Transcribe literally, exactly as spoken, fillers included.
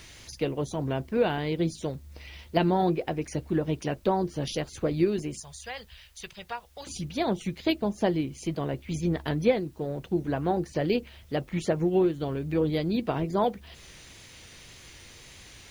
parce qu'elle ressemble un peu à un hérisson. La mangue, avec sa couleur éclatante, sa chair soyeuse et sensuelle, se prépare aussi bien en sucré qu'en salé. C'est dans la cuisine indienne qu'on trouve la mangue salée la plus savoureuse, dans le biryani par exemple.